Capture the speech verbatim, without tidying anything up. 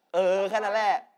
เออแค่นั้นแหละ